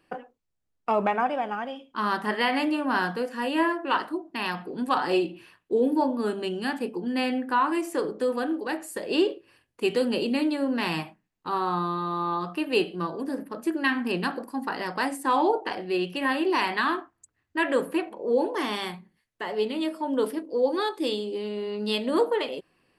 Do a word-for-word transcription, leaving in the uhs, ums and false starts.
Ờ bà nói đi, bà nói đi. Ờ, thật ra nếu như mà tôi thấy á, loại thuốc nào cũng vậy, uống vô người mình á, thì cũng nên có cái sự tư vấn của bác sĩ. Thì tôi nghĩ nếu như mà ờ, cái việc mà uống thực phẩm chức năng thì nó cũng không phải là quá xấu, tại vì cái đấy là nó nó được phép uống mà. Tại vì nếu như không được phép uống á, thì ừ, nhà nước với lại